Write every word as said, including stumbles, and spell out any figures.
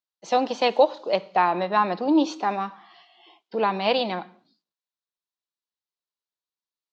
see ongi see koht, et me peame tunnistama, tuleme erineva